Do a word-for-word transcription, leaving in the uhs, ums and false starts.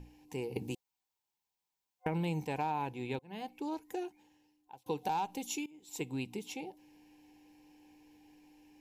di realmente Radio Yoga Network. Ascoltateci, seguiteci.